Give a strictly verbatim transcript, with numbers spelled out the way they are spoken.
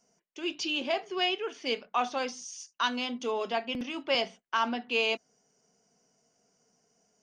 Dwyt ti heb ddweud wrthyf os oes angen dod ag unrhyw beth am y gêm?